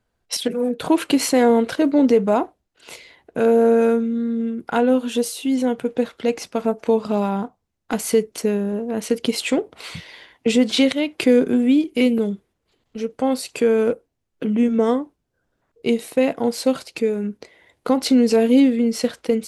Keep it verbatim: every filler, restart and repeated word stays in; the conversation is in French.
Je trouve que c'est un très bon débat. Euh, alors, je suis un peu perplexe par rapport à, à cette, euh, à cette question. Je dirais que oui et non. Je pense que l'humain est fait en sorte que quand il nous arrive une certaine